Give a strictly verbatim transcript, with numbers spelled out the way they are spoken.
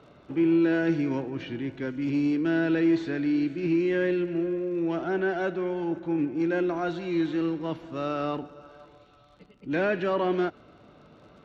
بالله وأشرك به ما ليس لي به علم وأنا أدعوكم إلى العزيز الغفار لا جرم